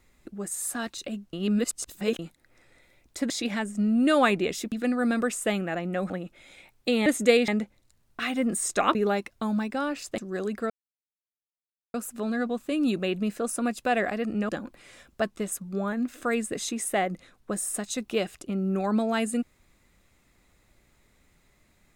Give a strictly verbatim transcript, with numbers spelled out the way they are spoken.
It was such a mistake. To she has no idea. She even remembers saying that, I know her. And this day, and I didn't stop to be like, oh my gosh, that's really gross, gross, vulnerable thing. You made me feel so much better. I didn't know. Don't. But this one phrase that she said was such a gift in normalizing